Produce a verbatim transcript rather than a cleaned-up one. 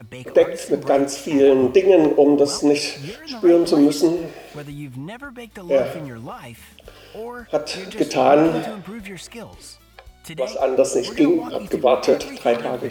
bedeckt mit ganz vielen Dingen, um das nicht spüren zu müssen. Er hat getan, was anders nicht ging, hat gewartet, drei Tage.